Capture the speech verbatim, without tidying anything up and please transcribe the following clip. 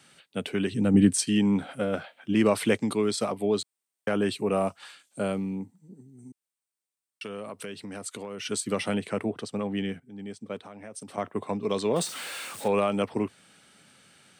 natürlich in der Medizin äh, Leberfleckengröße, ab wo ist gefährlich oder ähm, ab welchem Herzgeräusch ist die Wahrscheinlichkeit hoch, dass man irgendwie in den nächsten drei Tagen Herzinfarkt bekommt oder sowas. Oder in der Produktion